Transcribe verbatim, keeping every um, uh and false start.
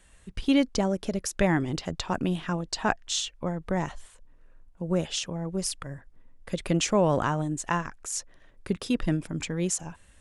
Repeated delicate experiment had taught me how a touch or a breath, a wish or a whisper, could control Alan's acts, could keep him from Teresa.